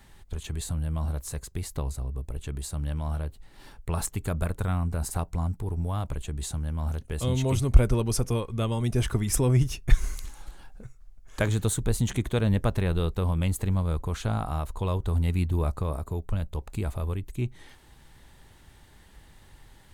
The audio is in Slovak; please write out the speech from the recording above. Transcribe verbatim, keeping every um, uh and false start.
Prečo by som nemal hrať Sex Pistols, alebo prečo by som nemal hrať Plastika Bertranda, Ça plane pour moi, prečo by som nemal hrať pesničky. Možno preto, lebo sa to dá veľmi ťažko vysloviť. Takže to sú pesničky, ktoré nepatria do toho mainstreamového koša a v kolautoch nevídu ako, ako úplne topky a favoritky.